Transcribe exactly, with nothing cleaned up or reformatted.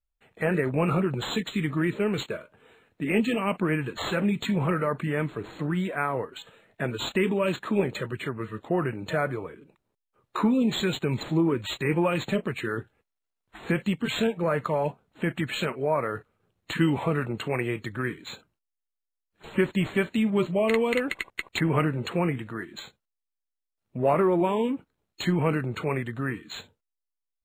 and a one hundred sixty degree thermostat. The engine operated at seventy-two hundred R P M for three hours, and the stabilized cooling temperature was recorded and tabulated. Cooling system fluid stabilized temperature, fifty percent glycol, fifty percent water, two hundred twenty-eight degrees. fifty fifty with water wetter, two hundred twenty degrees. Water alone, two hundred twenty degrees.